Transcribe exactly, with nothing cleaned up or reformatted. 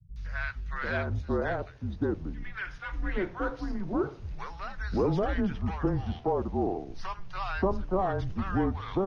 And perhaps he's deadly. You mean that stuff really works? Really works? Well, that is, well, the, that strangest is the strangest part of all. Sometimes, Sometimes it works very